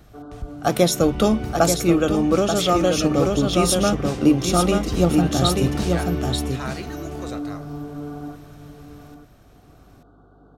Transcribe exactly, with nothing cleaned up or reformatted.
Aquest autor va escriure nombroses obres sobre l'ocultisme, l'insòlit i el fantàstic.